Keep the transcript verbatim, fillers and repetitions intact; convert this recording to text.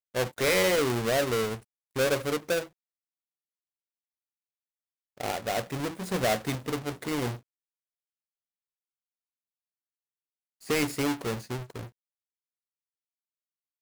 Ok, vale. Flor o fruta. Ah, dátil, le puse dátil, pero ¿por qué? Sí, cinco, cinco.